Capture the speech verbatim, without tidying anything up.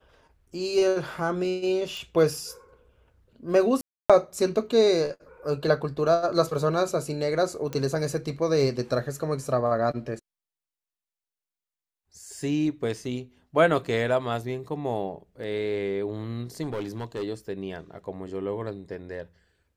Y el Hamish, pues me gusta, siento que, eh, que la cultura, las personas así negras utilizan ese tipo de, de trajes como extravagantes. Sí, pues sí. Bueno, que era más bien como eh, un simbolismo que ellos tenían, a como yo logro entender.